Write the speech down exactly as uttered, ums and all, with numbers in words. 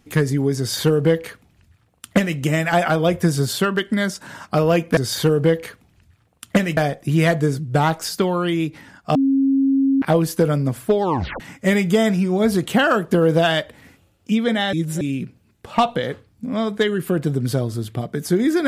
because he was acerbic. And again, I, I liked his acerbicness. I liked that acerbic. And again, he had this backstory of ousted on the forum. And again, he was a character that, even as the puppet, well, they refer to themselves as puppets. So he's an